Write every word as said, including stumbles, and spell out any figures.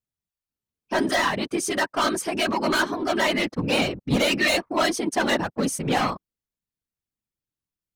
현재 알유티씨닷컴 세계보그마 헌금라인을 통해 미래교회 후원 신청을 받고 있으며